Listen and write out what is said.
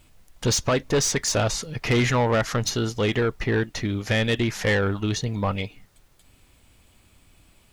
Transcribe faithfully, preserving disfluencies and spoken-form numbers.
Despite this success, occasional references later appeared to Vanity Fair losing money.